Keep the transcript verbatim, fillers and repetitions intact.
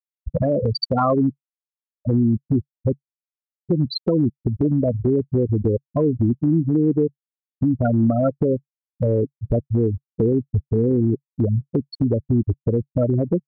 uh, Saudi. En het, het constant gebombardeerd worden door al die invloeden die gaan maken uh, dat we veel te veel, ja, ik zie dat niet terug gaan hebben.